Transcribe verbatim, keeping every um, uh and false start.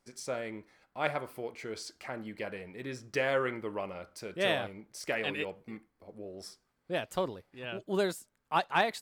It's saying, I have a fortress, can you get in? It is daring the runner to yeah. try and scale and your it, walls. Yeah, totally. Yeah. Well, there's, I, I actually,